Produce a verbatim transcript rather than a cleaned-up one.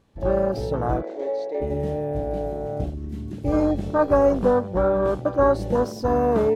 Listen, I could stay here if I gained the world, but lost the same.